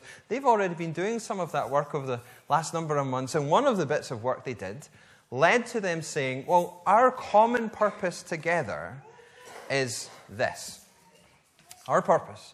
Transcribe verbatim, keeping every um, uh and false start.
They've already been doing some of that work over the last number of months, and one of the bits of work they did led to them saying, well, our common purpose together is this. Our purpose